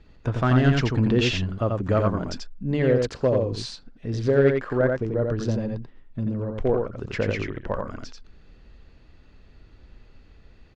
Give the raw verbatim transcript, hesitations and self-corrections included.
The financial condition of the government near its close is very correctly represented in the report of the Treasury Department.